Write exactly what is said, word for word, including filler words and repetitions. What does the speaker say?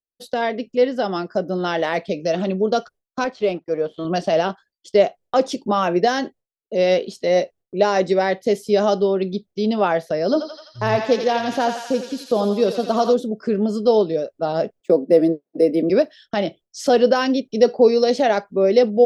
gösterdikleri zaman kadınlarla erkekler, hani burada kaç renk görüyorsunuz? Mesela işte açık maviden e, işte laciverte, siyaha doğru gittiğini varsayalım. Erkekler mesela sekiz ton diyorsa, daha doğrusu bu kırmızı da oluyor daha çok, demin dediğim gibi. Hani sarıdan gitgide koyulaşarak böyle